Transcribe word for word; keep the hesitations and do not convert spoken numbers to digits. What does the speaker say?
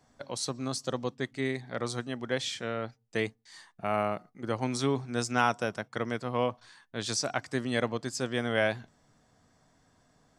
osobnost robotiky rozhodně budeš ty. Kdo Honzu neznáte, tak kromě toho, že se aktivně robotice věnuje,